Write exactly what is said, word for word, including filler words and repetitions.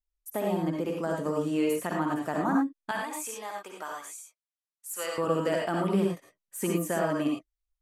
Постоянно перекладывал ее из кармана в карман, она сильно обтрепалась. Своего рода амулет с инициалами